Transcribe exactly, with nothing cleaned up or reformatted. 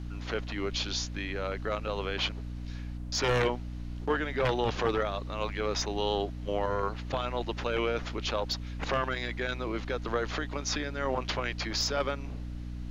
fifty, which is the uh, ground elevation. So we're going to go a little further out, and that'll give us a little more final to play with, which helps. Affirming again that we've got the right frequency in there, one twenty-two point seven.